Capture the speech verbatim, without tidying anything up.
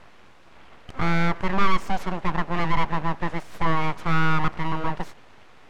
Uh, per me sì, sono proprio quello vero e proprio professore, cioè la prendo molto